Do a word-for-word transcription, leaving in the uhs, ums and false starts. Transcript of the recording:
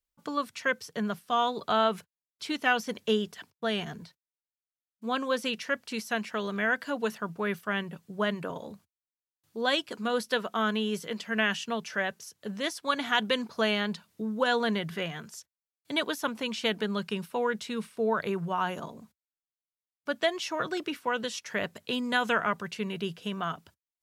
couple of trips in the fall of two thousand eight planned. One was a trip to Central America with her boyfriend, Wendell. Like most of Ani's international trips, this one had been planned well in advance, and it was something she had been looking forward to for a while. But then shortly before this trip, another opportunity came up.